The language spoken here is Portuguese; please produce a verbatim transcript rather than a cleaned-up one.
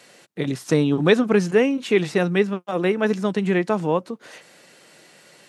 Eles têm o mesmo presidente, eles têm a mesma lei, mas eles não têm direito a voto.